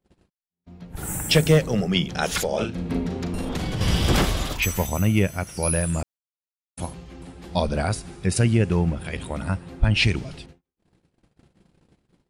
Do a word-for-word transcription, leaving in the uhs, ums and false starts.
چک عمومی اطفال، شفاخانه اطفال مرفا. آدرس حصه دوم خیرخانه پنجشیروات.